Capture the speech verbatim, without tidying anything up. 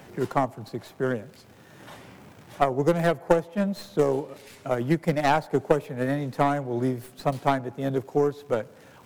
your conference experience. Uh, we're going to have questions, so uh, you can ask a question at any time. We'll leave some time at the end of course, but